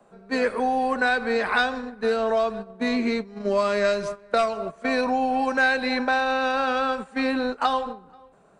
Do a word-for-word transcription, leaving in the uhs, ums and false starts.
يسبحون بحمد ربهم ويستغفرون لمن في الأرض